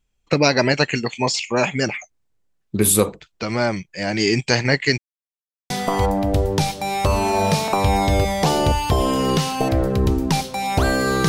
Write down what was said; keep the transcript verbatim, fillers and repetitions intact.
تبع جامعتك اللي في مصر رايح منحة. بالظبط. تمام، يعني انت هناك انت.